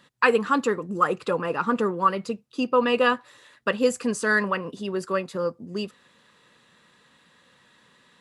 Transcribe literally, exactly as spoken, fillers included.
I think Hunter liked Omega. Hunter wanted to keep Omega, but his concern when he was going to leave